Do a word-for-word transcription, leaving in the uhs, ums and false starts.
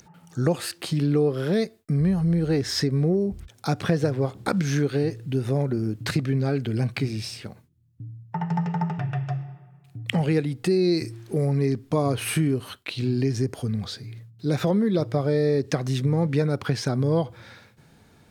lorsqu'il aurait murmuré ces mots après avoir abjuré devant le tribunal de l'Inquisition. En réalité, on n'est pas sûr qu'il les ait prononcés. La formule apparaît tardivement, bien après sa mort,